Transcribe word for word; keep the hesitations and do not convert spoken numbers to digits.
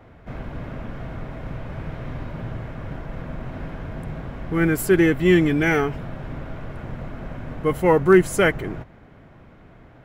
We're in the city of Union now, but for a brief second,